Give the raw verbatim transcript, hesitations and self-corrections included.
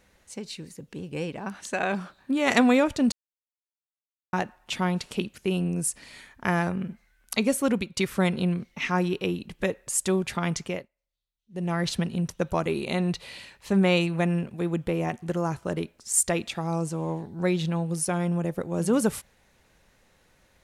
Said she was a big eater, so yeah. And we often talk about trying to keep things, um, I guess, a little bit different in how you eat, but still trying to get the nourishment into the body. And for me, when we would be at Little Athletic state trials or regional zone, whatever it was, it was a